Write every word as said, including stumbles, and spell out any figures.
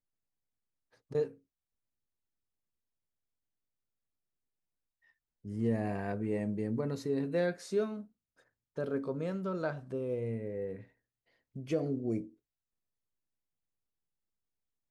De- Ya, bien, bien. Bueno, si es de acción, te recomiendo las de John Wick.